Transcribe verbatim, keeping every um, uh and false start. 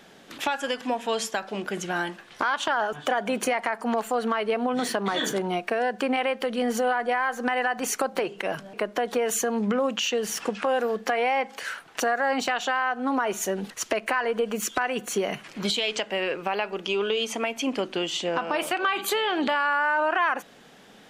Față de cum a fost acum câțiva ani. Așa, tradiția ca cum a fost mai de mult nu se mai ține, că tineretul din ziua de azi merge la discotecă, că toate sunt blugi, cu părul tăiat, țărâni și așa nu mai sunt, pe cale de dispariție. Deși aici pe Valea Gurghiului se mai țin totuși... Apoi se mai țin, dar rar.